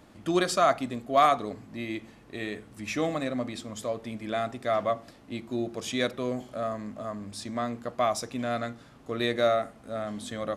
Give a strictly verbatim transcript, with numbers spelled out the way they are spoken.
Tudo essa aqui tem quadro de eh, visão maneira uma vez que nós estamos tendo diante caba e que por certo um, um, se manca passa aqui na colega um, senhora